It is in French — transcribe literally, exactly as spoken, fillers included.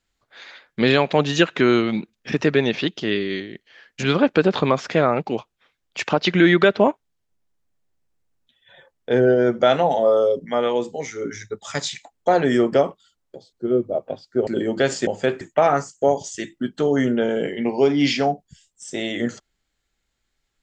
Mais j'ai entendu dire que c'était bénéfique et je devrais peut-être m'inscrire à un cours. Tu pratiques le yoga, toi? Euh, bah non, euh, malheureusement, je, je ne pratique pas le yoga parce que, bah, parce que le yoga, c'est en fait c'est pas un sport, c'est plutôt une, une religion. C'est une